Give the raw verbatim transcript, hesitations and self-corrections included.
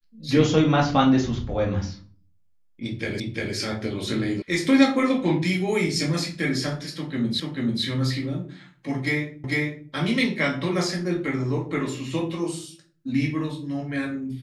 Yo Sí, soy más fan de sus poemas. inter- interesante, los he leído. Estoy de acuerdo contigo y se me hace interesante esto que, men- que mencionas, Iván, porque, porque a mí me encantó La senda del perdedor, pero sus otros libros no me han